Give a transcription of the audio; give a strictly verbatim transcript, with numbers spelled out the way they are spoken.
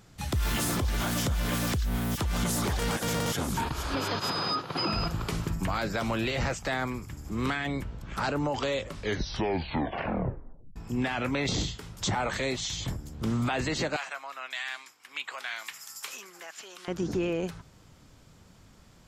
معظم الله هستم. من هر موقع احساس نرمش، چرخش، وزش قهرمانانم میکنم. این دفعه نه دیگه.